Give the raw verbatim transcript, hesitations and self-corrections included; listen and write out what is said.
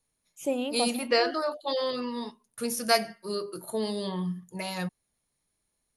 Sim, com E lidando certeza. com com estudar o com, né